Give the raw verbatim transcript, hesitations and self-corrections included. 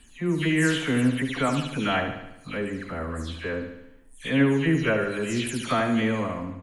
"He will be here as soon as he comes tonight," Lady Clavering said, "and it will be better that he should find me alone."